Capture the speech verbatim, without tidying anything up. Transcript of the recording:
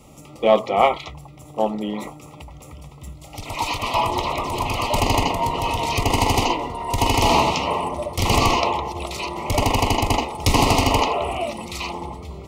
Ja, daar. Van die...